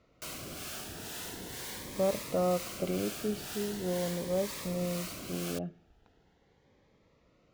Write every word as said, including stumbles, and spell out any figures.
спартак третий сезон возмездие